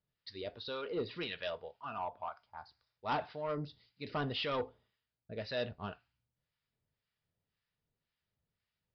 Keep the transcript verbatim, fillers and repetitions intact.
to the episode. It is free and available on all podcast platforms. You can find the show, like I said, on